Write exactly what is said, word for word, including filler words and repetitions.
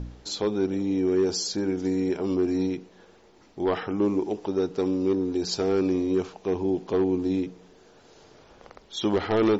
صدري ويسر لي أمري واحلل عقدة من لساني يفقه قولي سبحانك